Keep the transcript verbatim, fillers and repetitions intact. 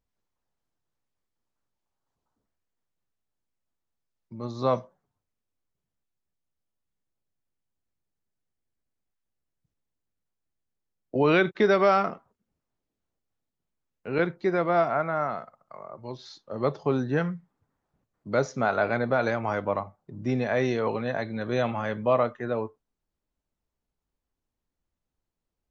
بالظبط. وغير كده بقى غير كده بقى انا بص بدخل الجيم، بسمع الاغاني بقى اللي هي مهيبره، اديني اي اغنيه اجنبيه مهيبره كده و...